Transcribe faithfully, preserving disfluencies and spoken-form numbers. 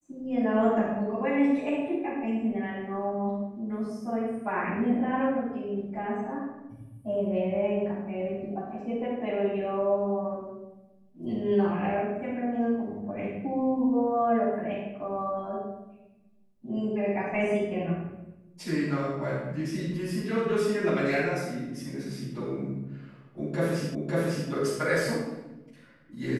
Sí, helado tampoco. Bueno, es que, es que el café en general no, no soy fan. Es raro porque en mi casa eh, beben café veinticuatro siete, pero yo no, la verdad siempre me he ido como por el jugo, los frescos, mm, pero el café sí que no. Sí, no, bueno, y sí, y sí, yo, yo sí en la mañana sí, sí necesito un, un cafecito, un cafecito expreso.